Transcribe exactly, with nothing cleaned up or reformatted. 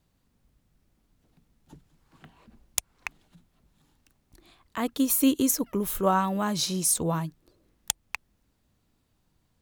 Akisi isuk lufluan wa ji suai.